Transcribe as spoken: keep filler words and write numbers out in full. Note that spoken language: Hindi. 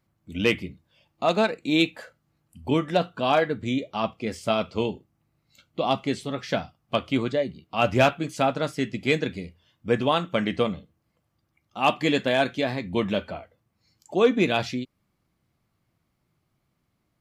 लेकिन अगर एक गुड लक कार्ड भी आपके साथ हो तो आपकी सुरक्षा पक्की हो जाएगी। आध्यात्मिक साधना सिद्धि केंद्र के विद्वान पंडितों ने आपके लिए तैयार किया है गुड लक कार्ड। कोई भी राशि